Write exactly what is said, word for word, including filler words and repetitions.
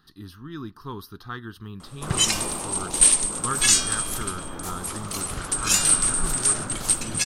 is really close. The Tigers maintain the lead for largely after uh, Greenberg's return.